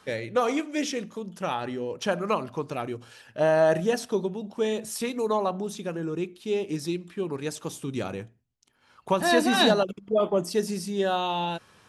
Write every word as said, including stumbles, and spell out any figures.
Ok, no, io invece il contrario, cioè non ho il contrario. Eh, riesco comunque, se non ho la musica nelle orecchie, esempio, non riesco a studiare. Eh, Qualsiasi sia eh. la lingua, qualsiasi sia